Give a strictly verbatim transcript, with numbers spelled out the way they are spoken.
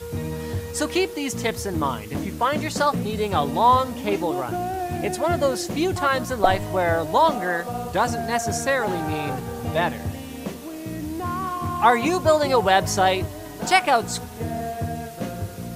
So keep these tips in mind if you find yourself needing a long cable run. It's one of those few times in life where longer doesn't necessarily mean better. Are you building a website? Check out